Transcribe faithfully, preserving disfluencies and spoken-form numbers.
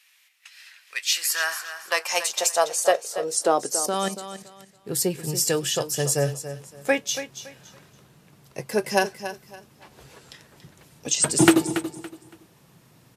which is uh, located just down the steps on the starboard side. You'll see from the still shots there's a fridge, a cooker, which is just